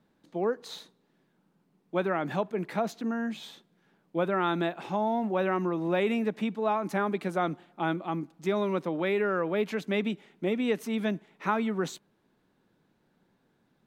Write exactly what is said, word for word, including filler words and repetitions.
sports, whether I'm helping customers, whether I'm at home, whether I'm relating to people out in town because I'm I'm I'm dealing with a waiter or a waitress. Maybe maybe it's even how you respond